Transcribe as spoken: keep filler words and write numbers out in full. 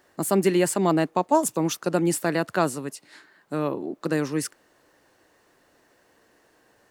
На самом деле я сама на это попалась, потому что когда мне стали отказывать, когда я уже искала